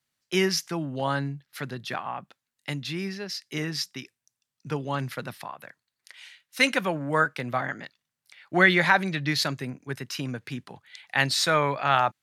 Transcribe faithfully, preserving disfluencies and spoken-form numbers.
is the one for the job, and Jesus is the, the one for the Father. Think of a work environment where you're having to do something with a team of people. And so uh,